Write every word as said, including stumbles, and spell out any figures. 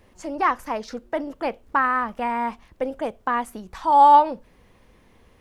ฉันอยากใส่ชุดเป็นเกล็ดปลาแกเป็นเกล็ดปลาสีทอง